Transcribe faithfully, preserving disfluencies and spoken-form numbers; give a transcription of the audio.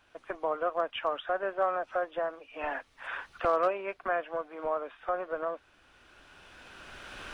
بالغ و چهارصد هزار نفر جمعیت، دارای یک مجموع بیمارستانی به نام